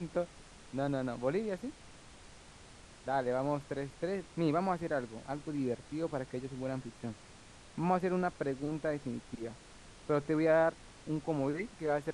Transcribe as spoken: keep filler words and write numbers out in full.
No, no, no. Bolivia, sí. Dale, vamos tres tres. Mira, vamos a hacer algo, algo divertido para que ellos se mueran ficción. Vamos a hacer una pregunta definitiva, pero te voy a dar un comodín que va a ser